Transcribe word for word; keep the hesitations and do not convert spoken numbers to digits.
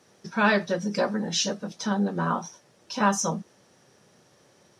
deprived of the governorship of Teignmouth Castle.